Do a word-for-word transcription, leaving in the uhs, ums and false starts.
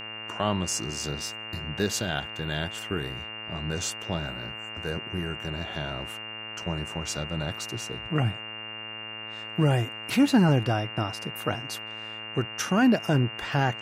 promises us in this act, in Act three, on this planet, that we are going to have twenty-four seven ecstasy. Right. Right. Here's another diagnostic, friends. We're trying to unpack